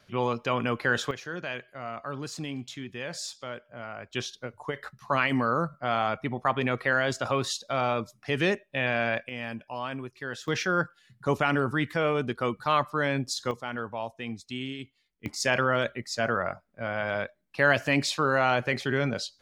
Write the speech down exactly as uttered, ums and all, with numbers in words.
People that don't know Kara Swisher that uh, are listening to this, but uh, just a quick primer. Uh, people probably know Kara as the host of Pivot uh, and On with Kara Swisher, co-founder of Recode, the Code Conference, co-founder of All Things D, et cetera, et cetera. Uh, Kara, thanks for uh, thanks for doing this.